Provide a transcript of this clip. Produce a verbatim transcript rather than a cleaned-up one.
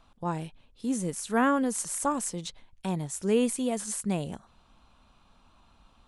Why, he's as round as a sausage and as lazy as a snail."